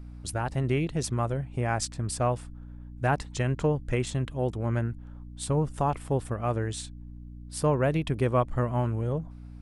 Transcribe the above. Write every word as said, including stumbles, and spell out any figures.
Was that indeed his mother, he asked himself, that gentle, patient old woman, so thoughtful for others, so ready to give up her own will?